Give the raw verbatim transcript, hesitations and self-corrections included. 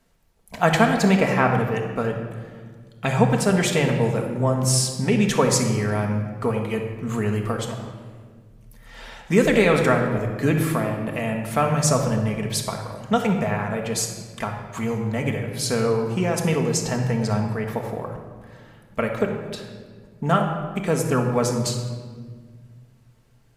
I try not to make a habit of it, but I hope it's understandable that once, maybe twice a year, I'm going to get really personal. The other day I was driving with a good friend and found myself in a negative spiral. Nothing bad, I just got real negative, so he asked me to list ten things I'm grateful for. But I couldn't. Not because there wasn't